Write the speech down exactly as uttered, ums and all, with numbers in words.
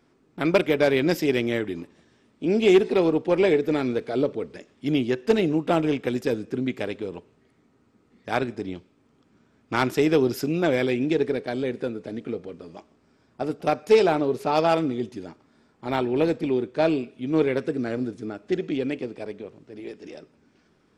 நண்பர் கேட்டார், என்ன செய்கிறீங்க அப்படின்னு. இங்கே இருக்கிற ஒரு பொருளை எடுத்து நான் இந்த கல்லை போட்டேன். இனி எத்தனை நூற்றாண்டுகள் கழித்து அது திரும்பி கரைக்கு வரும் யாருக்கு தெரியும்? நான் செய்த ஒரு சின்ன வேலை, இங்கே இருக்கிற கல்லை எடுத்து அந்த தண்ணிக்குள்ளே போட்டது தான். அது தற்செயலான ஒரு சாதாரண நிகழ்ச்சி தான். ஆனால் உலகத்தில் ஒரு கல் இன்னொரு இடத்துக்கு நகர்ந்துச்சுன்னா திருப்பி என்னைக்கு அது கரைக்கு வரும் தெரியவே தெரியாது.